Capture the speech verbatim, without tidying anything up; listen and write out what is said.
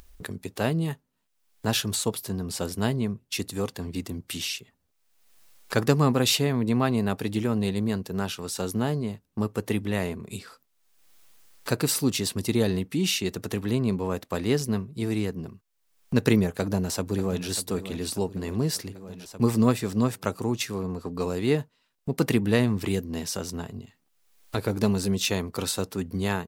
питания нашим собственным сознанием четвертым видом пищи. Когда мы обращаем внимание на определенные элементы нашего сознания, мы потребляем их. Как и в случае с материальной пищей, это потребление бывает полезным и вредным. Например, когда нас обуревают жестокие или злобные мысли, мы вновь и вновь прокручиваем их в голове, мы потребляем вредное сознание. А когда мы замечаем красоту дня